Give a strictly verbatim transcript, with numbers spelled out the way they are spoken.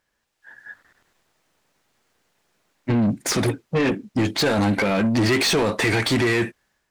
うん、それって言っちゃなんか履歴書は手書きで